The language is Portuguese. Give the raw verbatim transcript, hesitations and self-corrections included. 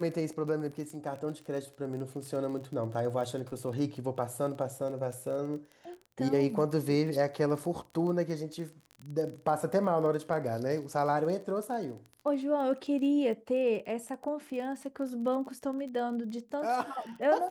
também tem esse problema, porque esse cartão de crédito pra mim não funciona muito não, tá? Eu vou achando que eu sou rico e vou passando, passando, passando. Então... E aí quando vê, é aquela fortuna que a gente passa até mal na hora de pagar, né? O salário entrou, saiu. Ô, João, eu queria ter essa confiança que os bancos estão me dando de tanto... Ah. Eu não